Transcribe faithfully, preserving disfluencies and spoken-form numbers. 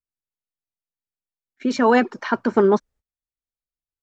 في شوايه بتتحط في النص.